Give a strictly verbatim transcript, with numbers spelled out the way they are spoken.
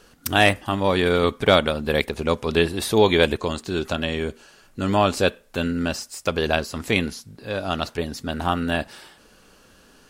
Nej, han var ju upprörd direkt efter lopp och det såg ju väldigt konstigt ut. Han är ju normalt sett den mest stabila som finns, Örnas Prins, men han